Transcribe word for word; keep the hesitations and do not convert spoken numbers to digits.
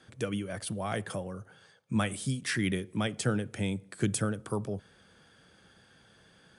W X Y color, might heat treat it, might turn it pink, could turn it purple.